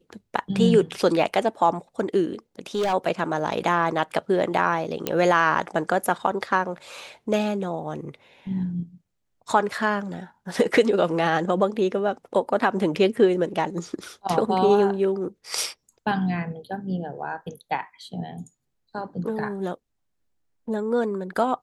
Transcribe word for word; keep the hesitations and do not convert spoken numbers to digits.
ปะที่หยุดอืมส่วนใหญ่ก็จะพร้อมคนอื่นไปเที่ยวไปทำอะไรได้นัดกับเพื่อนได้อะไรเงี้ยเวลามันก็จะค่อนข้างแน่นอนอืมค่อนข้างนะขึ้นอยู่กับงานเพราะบางทีก็แบบโอ้ก็ทำถึงเที่ยงคืนเหมือนกัน อ๋อ ช่วงที่เพราะว่ายุ่งบางงานมันก็มีแบบว่าเป็นกะใช่ไหมเข้าเป็นๆอืมกะแล้วแล้วเงินมันก็